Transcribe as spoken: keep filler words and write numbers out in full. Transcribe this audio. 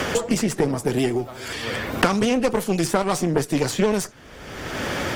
y sistemas de riego. También de profundizar las investigaciones